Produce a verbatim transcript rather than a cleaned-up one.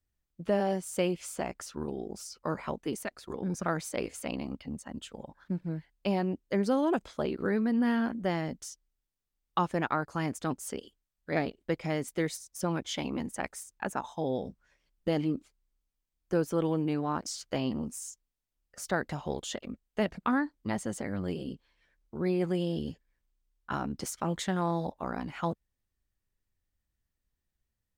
the safe sex rules or healthy sex rules mm-hmm. are safe, sane, and consensual. Mm-hmm. And there's a lot of playroom in that that often our clients don't see, right? Because there's so much shame in sex as a whole that those little nuanced things start to hold shame that aren't necessarily really um, dysfunctional or unhealthy.